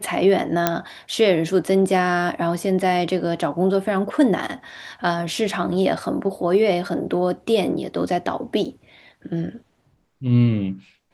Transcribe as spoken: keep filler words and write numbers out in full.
裁员呐，失业人数增加，然后现在这个找工作非常困难，呃，市场也很不活跃，很多店也都在倒闭。嗯。嗯。